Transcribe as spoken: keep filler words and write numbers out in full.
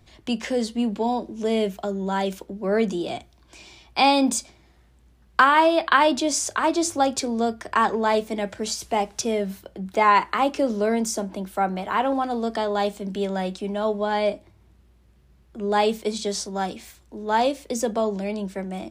because we won't live a life worthy it. And I I just I just like to look at life in a perspective that I could learn something from it. I don't want to look at life and be like, you know what? Life is just life. Life is about learning from it.